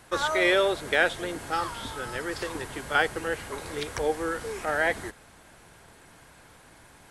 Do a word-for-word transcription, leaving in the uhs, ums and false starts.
The scales and gasoline pumps and everything that you buy commercially over are accurate.